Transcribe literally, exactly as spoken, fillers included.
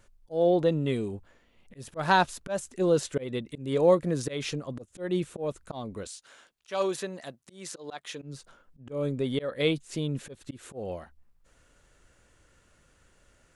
old and new, is perhaps best illustrated in the organization of the thirty-fourth Congress, chosen at these elections during the year eighteen fifty-four.